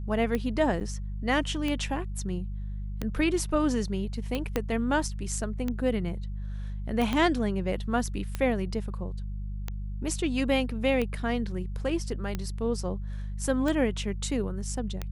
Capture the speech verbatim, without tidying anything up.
whatever he does, naturally attracts me, and predisposes me to think that there must be something good in it, and the handling of it must be fairly difficult. Mister Ewbank very kindly placed at my disposal some literature, too, on the subject.